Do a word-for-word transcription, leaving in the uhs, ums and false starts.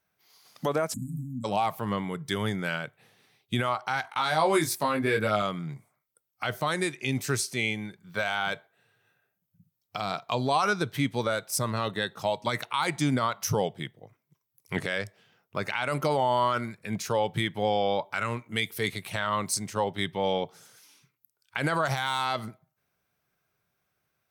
Well, that's a lot from him with doing that. You know, I, I always find it, um, I find it interesting that uh, a lot of the people that somehow get called, like I do not troll people. Okay. Like I don't go on and troll people. I don't make fake accounts and troll people. I never have.